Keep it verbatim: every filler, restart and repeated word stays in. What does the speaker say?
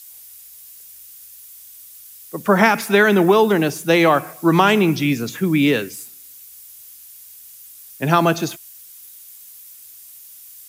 But perhaps there in the wilderness, they are reminding Jesus who he is and how much his